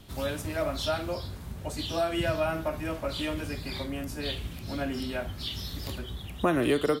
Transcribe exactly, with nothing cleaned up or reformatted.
poder seguir avanzando, o si todavía van partido a partido antes de que comience una liguilla hipotética. Bueno, yo creo